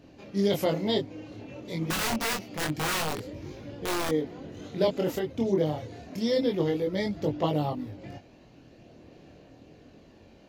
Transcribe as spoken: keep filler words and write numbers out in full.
y de Fernet en grandes cantidades. Eh, la prefectura tiene los elementos para